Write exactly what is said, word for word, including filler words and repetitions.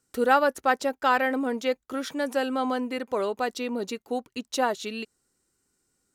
मथुरा वचपाचें कारण म्हणजे कृष्ण जल्म मंदीर पळोवपाची म्हजी खूब इच्छा आशिल्ली.